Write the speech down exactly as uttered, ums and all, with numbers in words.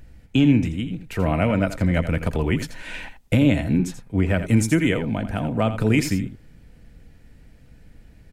Indie Toronto, and that's coming up in a couple of weeks. And we have in studio my pal Rob Calisi.